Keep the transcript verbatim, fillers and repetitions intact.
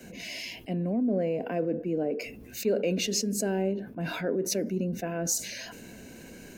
And normally I would be like, feel anxious inside. My heart would start beating fast.